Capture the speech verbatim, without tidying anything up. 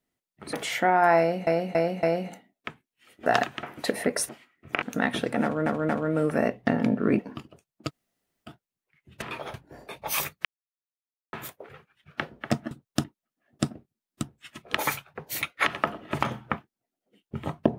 to try that to fix it. I'm actually going to re remove it and read.